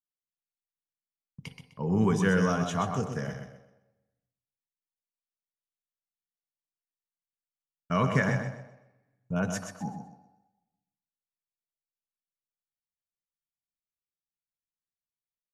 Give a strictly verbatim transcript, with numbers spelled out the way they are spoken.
Oh, is there a lot of chocolate there? Okay. That's cool.